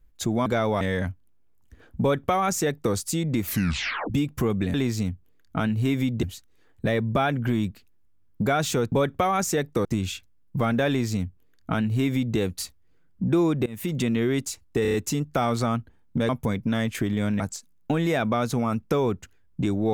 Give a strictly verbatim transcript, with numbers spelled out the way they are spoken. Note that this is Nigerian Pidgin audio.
to one gigawatt area. But power sector still dey face big problems and heavy dams like bad grid, gas short. But power sector shortage, vandalism and heavy debt, though dem fit generate thirteen thousand one point nine trillion naira, only about one third dey work.